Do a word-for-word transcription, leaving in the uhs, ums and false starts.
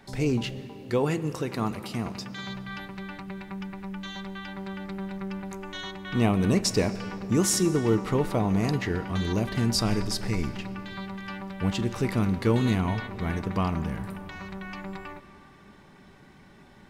page, go ahead and click on Account. Now in the next step, you'll see the word Profile Manager on the left-hand side of this page. I want you to click on Go Now right at the bottom there.